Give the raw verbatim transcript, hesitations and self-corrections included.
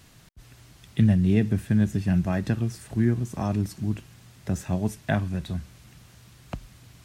In der Nähe befindet sich ein weiteres früheres Adelsgut, das Haus Erwette.